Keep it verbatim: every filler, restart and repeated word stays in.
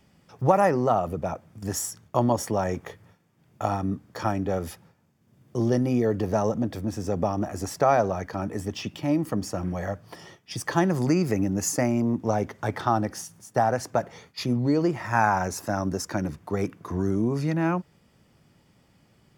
What I love about this almost like um, kind of linear development of Missus Obama as a style icon is that she came from somewhere. She's kind of leaving in the same like iconic status, but she really has found this kind of great groove, you know?